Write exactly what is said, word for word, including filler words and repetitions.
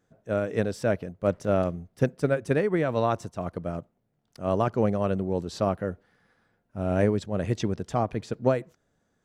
uh, in a second. But um, t- t- today we have a lot to talk about, uh, a lot going on in the world of soccer. Uh, I always want to hit you with the topics. Right